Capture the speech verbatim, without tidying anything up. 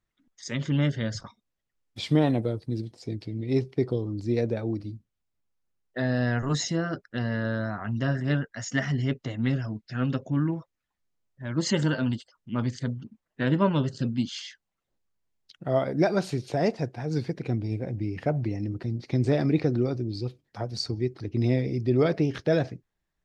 تسعين في المية فهي صح. اشمعنى بقى في نسبة تسعين في المية؟ ايه الثقة الزيادة أوي دي؟ آه روسيا آه عندها غير الأسلحة اللي هي بتعملها والكلام ده كله. آه روسيا غير أمريكا ما بتخبي، تقريبا ما بتخبيش. اه لا، بس ساعتها الاتحاد السوفيتي كان بيغ- بيخبي، يعني ما كان كان زي امريكا دلوقتي بالظبط، الاتحاد السوفيتي، لكن هي دلوقتي اختلفت.